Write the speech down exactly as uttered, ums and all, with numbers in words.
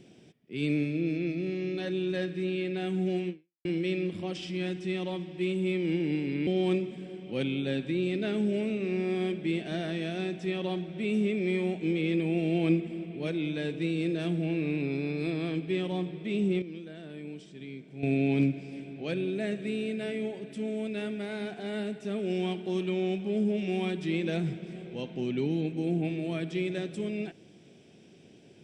إن الذين هم من خشية ربهم مؤمنون والذين هم بآيات ربهم يؤمنون والذين هم بربهم لا يشركون والذين يؤتون ما آتوا وقلوبهم وجلة وقلوبهم وجلة